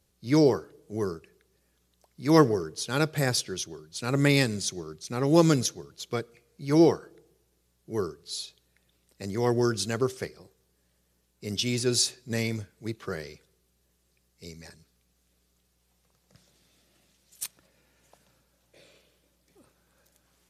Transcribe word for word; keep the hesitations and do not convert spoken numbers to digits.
Your word. Your words, not a pastor's words, not a man's words, not a woman's words, but your words. And your words never fail. In Jesus' name we pray. Amen.